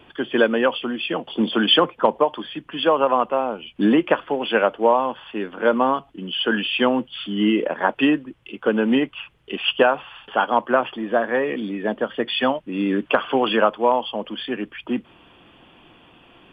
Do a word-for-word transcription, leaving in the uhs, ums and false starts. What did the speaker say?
que c'est la meilleure solution. C'est une solution qui comporte aussi plusieurs avantages. Les carrefours giratoires, c'est vraiment une solution qui est rapide, économique, efficace. Ça remplace les arrêts, les intersections. Les carrefours giratoires sont aussi réputés